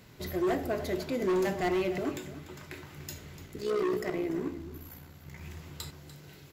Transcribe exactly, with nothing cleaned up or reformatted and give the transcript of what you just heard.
வச்சுக்கோங்க. குறைச்சி வச்சுட்டு இது நல்லா கரையட்டும். ஜீனி வந்து கரையணும்.